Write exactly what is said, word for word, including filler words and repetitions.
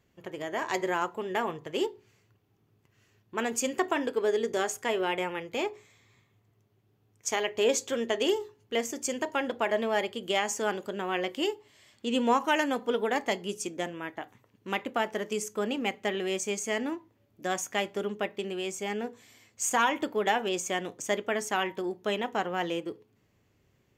ఉంటుంది కదా, అది రాకుండా ఉంటుంది. మనం చింతపండుకు బదులు దోసకాయ వాడామంటే చాలా టేస్ట్ ఉంటుంది. ప్లస్ చింతపండు పడని వారికి, గ్యాస్ అనుకున్న వాళ్ళకి ఇది మోకాళ్ళ నొప్పులు కూడా తగ్గించిద్ది అనమాట. మట్టి పాత్ర తీసుకొని మెత్తళ్ళు వేసేసాను, దోసకాయ తురుము పట్టింది వేసాను, సాల్ట్ కూడా వేసాను, సరిపడ సాల్ట్, ఉప్పు అయినా పర్వాలేదు.